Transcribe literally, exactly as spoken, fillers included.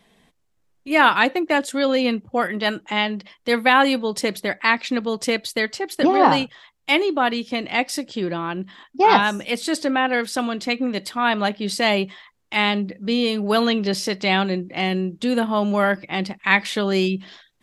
Yeah, I think that's really important. And, and they're valuable tips. They're actionable tips. They're tips that yeah. really anybody can execute on. Yes. Um, it's just a matter of someone taking the time, like you say, and being willing to sit down and, and do the homework and to actually